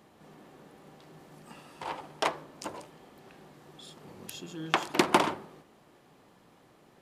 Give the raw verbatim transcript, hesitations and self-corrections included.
Some more scissors.